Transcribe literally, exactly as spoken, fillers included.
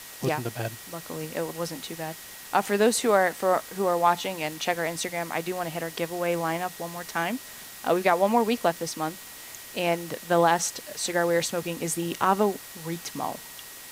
Wasn't yeah, bad. Luckily, it wasn't too bad. Uh, for those who are for who are watching and check our Instagram, I do want to hit our giveaway lineup one more time. Uh, we've got one more week left this month, and the last cigar we are smoking is the Avo Ritmo.